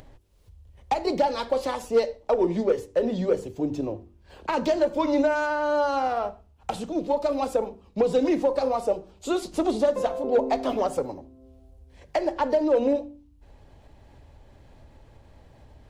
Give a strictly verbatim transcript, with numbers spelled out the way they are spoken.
Edi Ghana akosha ase e wo U S ene U S fo ntino a Ghana fo nyina asuku fo ka ho asem Mozambique fo ka ho asem civil society afo e ka ho asem no ene adane omu